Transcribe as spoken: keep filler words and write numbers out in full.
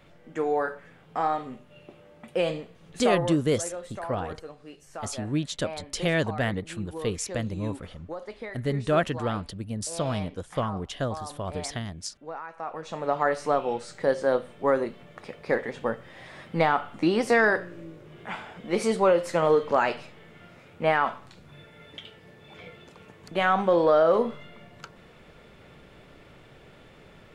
door. Um, in Dare Wars, do this, Lego he Star cried, as he reached up to tear the bandage from the face bending over him, and then darted round to begin sawing at the thong which held his father's hands. What I thought were some of the hardest levels because of where the ca characters were. Now, these are... This is what it's going to look like. Now, down below...